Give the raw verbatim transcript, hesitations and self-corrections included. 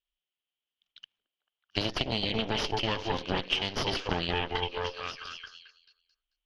Visiting a university offers great chances for your career.